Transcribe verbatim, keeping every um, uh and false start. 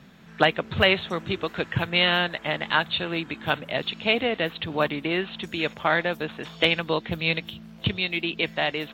like a place where people could come in and actually become educated as to what it is to be a part of a sustainable community, community if that is